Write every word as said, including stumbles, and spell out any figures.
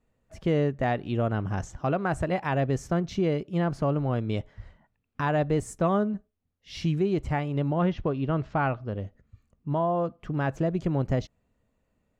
که در ایران هم هست. حالا مسئله عربستان چیه؟ این هم سوال مهمیه. عربستان شیوه تعیین ماهش با ایران فرق داره. ما تو مطلبی که منتشر